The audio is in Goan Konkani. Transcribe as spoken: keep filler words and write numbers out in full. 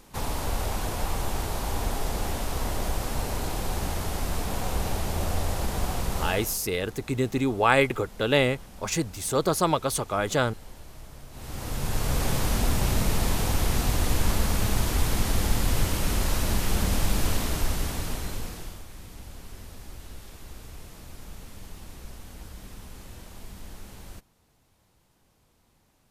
आयज सेर्त कितें तरी वायट घडटलें अशें दिसत आसा म्हाका सकाळच्यान.